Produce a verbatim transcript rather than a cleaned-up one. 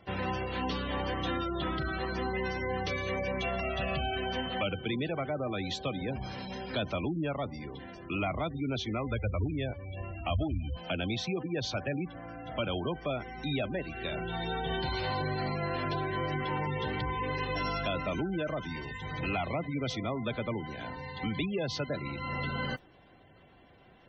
Per primera vegada a la història, Catalunya Ràdio, la Ràdio Nacional de Catalunya, avui en emissió via satèl·lit per Europa i Amèrica. Catalunya Ràdio, la Ràdio Nacional de Catalunya, via satèl·lit.